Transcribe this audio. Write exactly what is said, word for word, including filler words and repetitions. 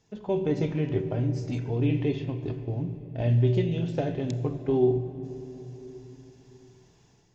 This code basically defines the orientation of the phone, and we can use that input to